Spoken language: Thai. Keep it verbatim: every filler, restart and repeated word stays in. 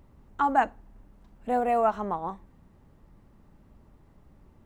เอาแบบเร็วๆอะค่ะหมอ